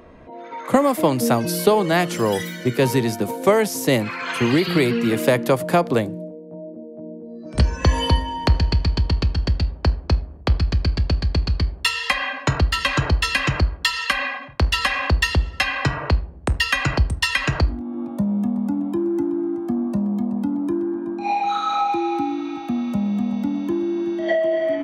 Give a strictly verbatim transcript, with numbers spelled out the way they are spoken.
Chromophone sounds so natural because it is the first synth to recreate the effect of coupling.